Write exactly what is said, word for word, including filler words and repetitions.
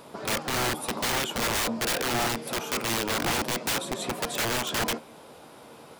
Tratti mozzicosi sulle labbra e un mezzo sorriso, mentre i passi si facevano sempre